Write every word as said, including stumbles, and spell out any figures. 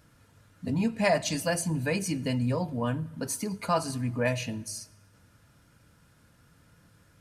The new patch is less invasive than the old one, but still causes regressions.